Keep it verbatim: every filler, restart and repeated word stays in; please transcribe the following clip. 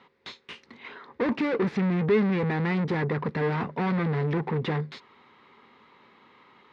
Oke osimiri Benue na Niger bịakọtara ọnụ na Lokoja.